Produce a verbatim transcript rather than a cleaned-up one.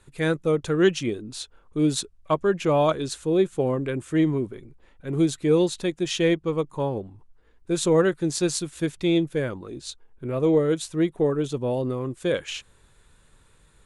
Acanthopterygians, whose upper jaw is fully formed and free-moving, and whose gills take the shape of a comb. This order consists of fifteen families, in other words, three-quarters of all known fish.